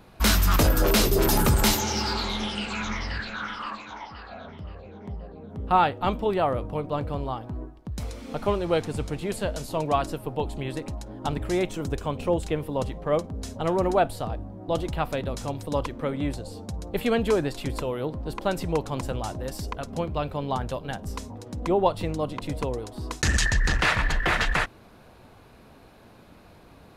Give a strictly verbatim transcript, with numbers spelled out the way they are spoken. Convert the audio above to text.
Hi, I'm Paul Yarrow at Point Blank Online. I currently work as a producer and songwriter for Bucks Music. I'm the creator of the control scheme for Logic Pro, and I run a website, logic cafe dot com, for Logic Pro users. If you enjoy this tutorial, there's plenty more content like this at point blank online dot net. You're watching Logic Tutorials.